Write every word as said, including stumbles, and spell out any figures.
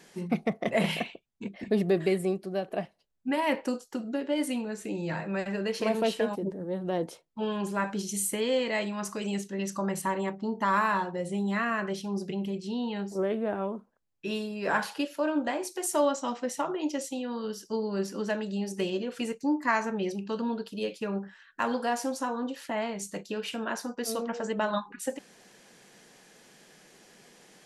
Os bebezinhos tudo atrás. Né? Tudo, tudo bebezinho, assim. Ai, Mas eu deixei Mas no faz chão sentido, é verdade. uns lápis de cera e umas coisinhas para eles começarem a pintar, desenhar, deixei uns brinquedinhos. Legal. E acho que foram dez pessoas só, foi somente assim os, os, os amiguinhos dele. Eu fiz aqui em casa mesmo. Todo mundo queria que eu alugasse um salão de festa, que eu chamasse uma pessoa para fazer Hum, balão para